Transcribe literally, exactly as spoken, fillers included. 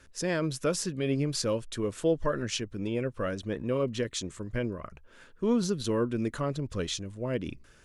Sams, thus admitting himself to a full partnership in the enterprise, met no objection from Penrod, who was absorbed in the contemplation of Whitey.